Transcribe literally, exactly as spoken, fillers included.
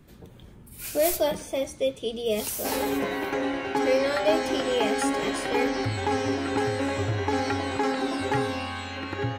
First, let's test the T D S level. Turn on the T D S tester.